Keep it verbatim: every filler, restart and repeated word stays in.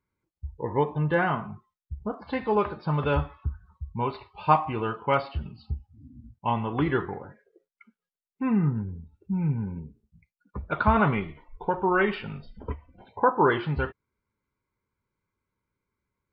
or vote them down. Let's take a look at some of the most popular questions on the leaderboard. Hmm, hmm. Economy, corporations. Corporations are